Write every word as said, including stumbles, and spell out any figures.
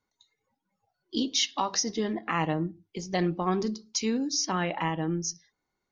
Each oxygen atom is then bonded to two Si atoms.